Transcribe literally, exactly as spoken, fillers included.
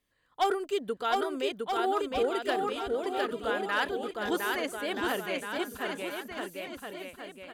اور ان کی دکانوں میں دکانوں میں توڑ کر توڑ کر دکاندار غصے سے بھر گئے بھر گئے بھر گئے